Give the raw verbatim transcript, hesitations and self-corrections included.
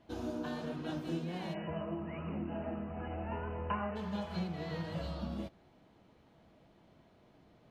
Out of nothing else. Out of nothing else.